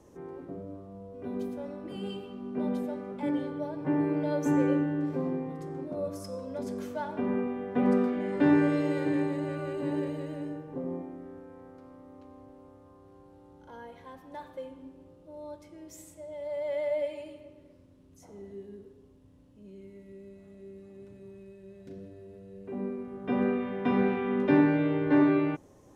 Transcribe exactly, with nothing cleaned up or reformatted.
Not from me, not from anyone who knows him. Not a morsel, not a crumb, not a clue. I have nothing more to say to you.